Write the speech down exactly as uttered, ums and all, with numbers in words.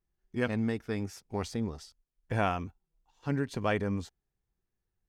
yep. and make things more seamless. Um, hundreds of items,